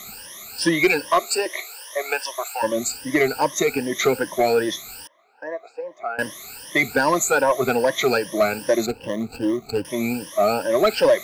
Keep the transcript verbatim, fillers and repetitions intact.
So you get an uptick in mental performance, you get an uptick in nootropic qualities, and at the same time, they balance that out with an electrolyte blend that is akin to taking uh, an electrolyte